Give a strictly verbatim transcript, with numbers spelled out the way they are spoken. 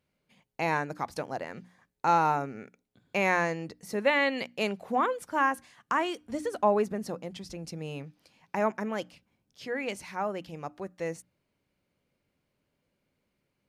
and the cops don't let him. Um, and so then in Kwan's class, I this has always been so interesting to me. I, I'm like curious how they came up with this